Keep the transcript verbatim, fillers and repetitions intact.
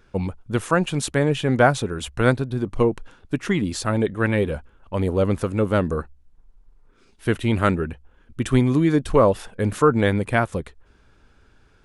The French and Spanish ambassadors presented to the Pope the treaty signed at Granada on the eleventh of November, fifteen hundred, between Louis the Twelfth and Ferdinand the Catholic.